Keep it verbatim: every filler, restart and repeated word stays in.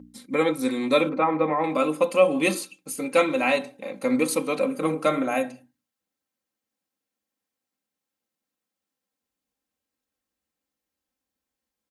بيراميدز المدرب بتاعهم ده معاهم بقاله فتره وبيخسر، بس مكمل عادي يعني، كان بيخسر بطولات قبل كده ومكمل عادي.